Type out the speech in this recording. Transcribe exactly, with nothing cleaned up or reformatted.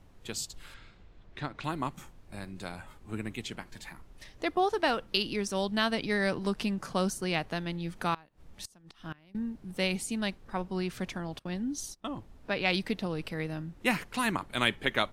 Just climb up, and uh, we're going to get you back to town. They're both about eight years old. Now that you're looking closely at them and you've got some time, they seem like probably fraternal twins. Oh. But yeah, you could totally carry them. Yeah, climb up. And I pick up